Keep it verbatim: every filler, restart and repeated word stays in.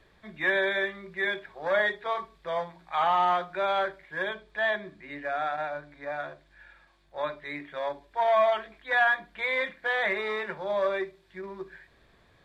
Gönget hoitottom aga sitten pidägät. Otis on polkien kirpehil hoitju.